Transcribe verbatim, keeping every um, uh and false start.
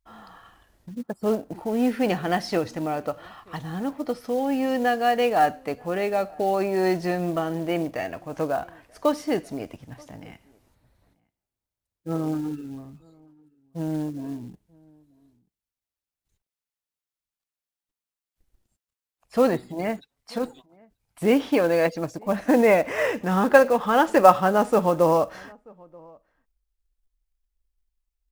なんかそうこういう風に話をしてもらうと、あ、なるほど、そういう流れがあって、これがこういう順番でみたいなことが少しずつ見えてきましたね。うん。うん。そうですね。ちょぜひお願いします。これはね、なかなか話せば話すほど、